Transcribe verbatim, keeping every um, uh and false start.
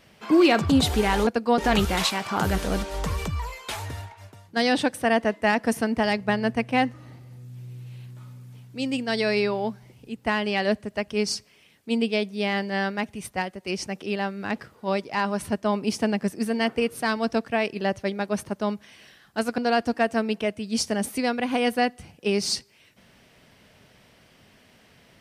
Újabb inspiráló tanítását hallgatod. Nagyon sok szeretettel köszöntelek benneteket. Mindig nagyon jó itt állni előttetek, és mindig egy ilyen megtiszteltetésnek élem meg, hogy elhozhatom Istennek az üzenetét számotokra, illetve hogy megoszthatom azok a gondolatokat, amiket így Isten a szívemre helyezett, és